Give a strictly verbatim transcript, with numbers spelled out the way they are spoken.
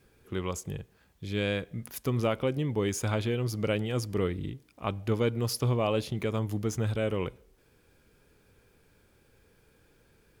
vlastně, že v tom základním boji se háže jenom zbraní a zbrojí a dovednost toho válečníka tam vůbec nehraje roli.